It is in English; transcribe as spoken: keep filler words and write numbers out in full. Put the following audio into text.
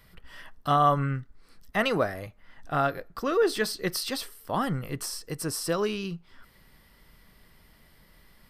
Um, anyway, uh, Clue is just, it's just fun. It's, it's a silly,